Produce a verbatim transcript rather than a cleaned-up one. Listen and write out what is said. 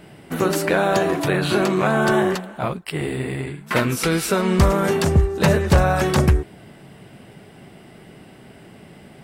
Пускай прижимай, окей. Танцуй со мной, летай.